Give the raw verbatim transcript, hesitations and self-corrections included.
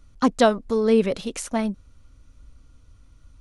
"I don't believe it," he exclaimed.